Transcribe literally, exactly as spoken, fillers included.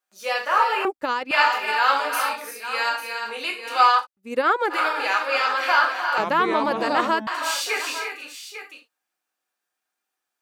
यदा वयं कार्यात् विरामं स्वीकृत्य मिलित्वा विरामदिनं यापयामः तदा मम दलः तुष्यति।